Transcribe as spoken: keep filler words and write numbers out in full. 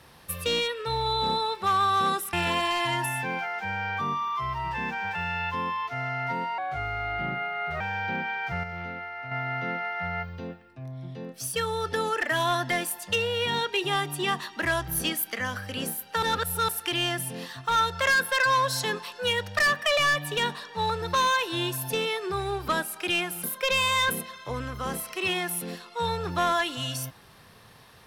стену воскрес. Всюду радость и объятья, брат, сестра, Христос воскрес. Ад разрушен, нет проклятия, Он воистину воскрес. Воскрес, Он воскрес, Он воистину.